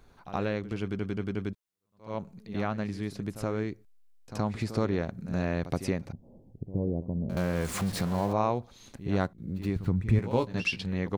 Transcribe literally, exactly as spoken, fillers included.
ale jakby, żeby, żeby, żeby, żeby to ja analizuję sobie cały, całą historię e, pacjenta. To, jak on e, funkcjonował, jak, gdzie są pierwotne przyczyny jego